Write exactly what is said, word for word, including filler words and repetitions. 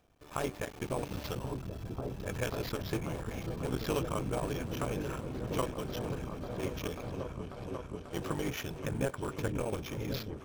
High-Tech Developments in Oakland, and has a subsidiary in the Silicon Valley of China, Zhongguo, Beijing. Information and Network Technologies